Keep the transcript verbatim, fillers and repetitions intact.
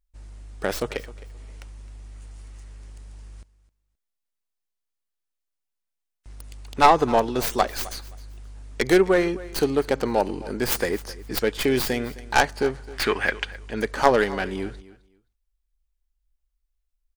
Press OK. Now the model is sliced. A good way to look at the model in this state is by choosing Active Toolhead in the Coloring menu